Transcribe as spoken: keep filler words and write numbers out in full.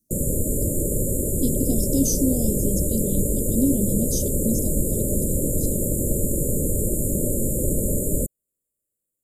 იგი გახდა შუა აზიის პირველი ქვეყანა, რომელმაც შექმნა საკუთარი კონსტიტუცია.